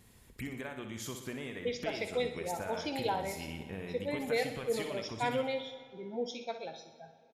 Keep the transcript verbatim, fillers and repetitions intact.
più in grado di sostenere il peso di questa crisi, eh, di questa situazione così... cánones de música clásica.